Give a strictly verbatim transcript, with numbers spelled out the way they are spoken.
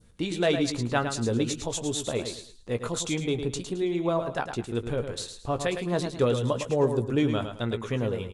These ladies can dance in the least possible space, their costume being particularly well adapted for the purpose, partaking as it does much more of the bloomer than the crinoline.